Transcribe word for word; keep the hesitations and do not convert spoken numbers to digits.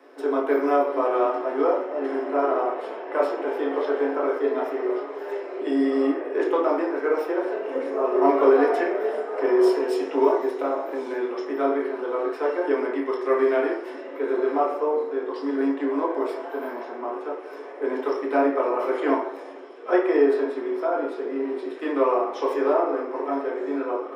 maternal para ayudar a alimentar a casi trescientos setenta recién nacidos. Y esto también es gracias al banco de leche que se sitúa, que está en el Hospital Virgen de la Rixaca, y a un equipo extraordinario que desde marzo de dos mil veintiuno pues tenemos en marcha en este hospital y para la región. Hay que sensibilizar y seguir insistiendo a la sociedad la importancia que tiene la